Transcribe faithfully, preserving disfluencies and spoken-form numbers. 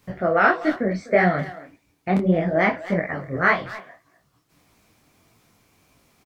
the Philosopher's Stone, and the Elixir of Life.